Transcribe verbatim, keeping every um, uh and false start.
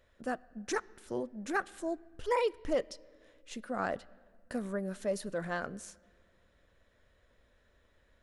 "That dreadful, dreadful plague pit!" she cried, covering her face with her hands.